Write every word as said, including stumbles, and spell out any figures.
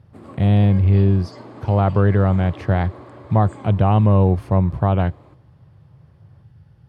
and his collaborator on that track, Mark Adamo from Product